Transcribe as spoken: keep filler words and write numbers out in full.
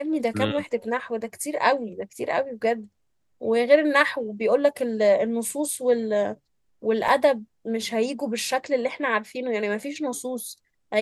يا ابني ده كام امم. وحدة نحو؟ ده كتير قوي، ده كتير قوي بجد. وغير النحو بيقولك ال- النصوص وال والأدب مش هيجوا بالشكل اللي احنا عارفينه، يعني ما فيش نصوص